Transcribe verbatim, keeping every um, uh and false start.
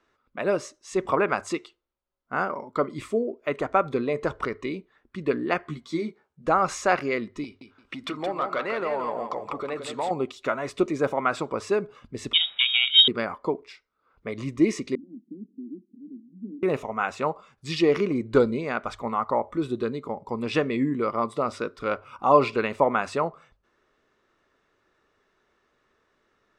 ben là, c'est problématique. Hein? Comme il faut être capable de l'interpréter puis de l'appliquer dans sa réalité. Puis tout le monde en connaît, là, on, on, on peut connaître du monde là, qui connaissent toutes les informations possibles, mais c'est pas les meilleurs coachs. Mais l'idée, c'est que les... l'information, digérer les données, hein, parce qu'on a encore plus de données qu'on, qu'on n'a jamais eues, là, rendu dans cet euh, âge de l'information.